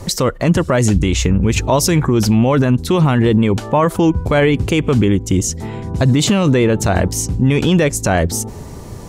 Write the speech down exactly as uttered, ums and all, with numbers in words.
Store Enterprise Edition, which also includes more than two hundred new powerful query capabilities, additional data types, new index types,